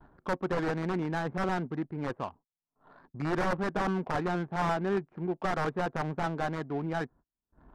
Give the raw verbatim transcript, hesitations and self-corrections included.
거프 대변인은 이날 현안 브리핑에서 미러 회담 관련 사안을 중국과 러시아 정상 간에 논의할